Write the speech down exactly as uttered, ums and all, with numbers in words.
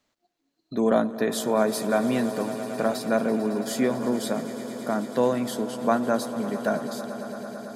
Durante su aislamiento tras la Revolución rusa, cantó en sus bandas militares.